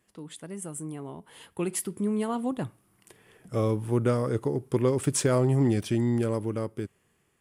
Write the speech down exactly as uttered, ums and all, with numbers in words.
To už tady zaznělo. Kolik stupňů měla voda? Voda, jako podle oficiálního měření měla voda pět.